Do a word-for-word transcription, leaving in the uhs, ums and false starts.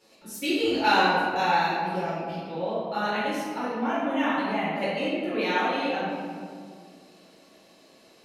Speaking of, uh, young people, uh, I just I wanna point out again that in the reality of